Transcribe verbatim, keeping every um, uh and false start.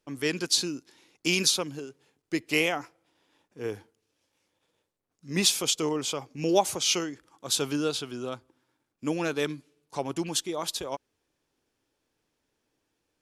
om ventetid, ensomhed, begær, øh, misforståelser, mordforsøg osv. osv. Nogle af dem kommer du måske også til at